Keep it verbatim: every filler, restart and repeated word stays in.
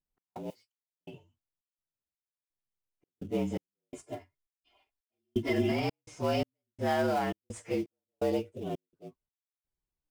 desde esta. Internet fue pensado antes que el correo electrónico.